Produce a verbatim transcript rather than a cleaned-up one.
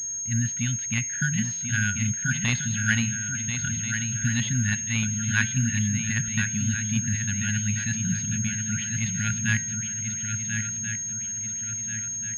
in this deal to get Curtis. Uh, first base was ready. First base was ready. Position that they were lacking in the depth if you look deep into the minor league system. So maybe a first base prospect.